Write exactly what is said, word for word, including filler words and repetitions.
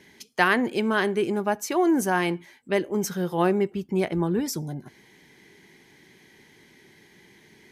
dann immer an der Innovation sein, weil unsere Räume bieten ja immer Lösungen an.